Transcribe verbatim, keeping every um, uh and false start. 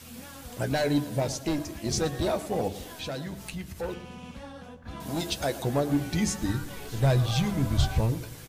And I read verse eight. He said, therefore shall you keep all which I command you this day, that you will be strong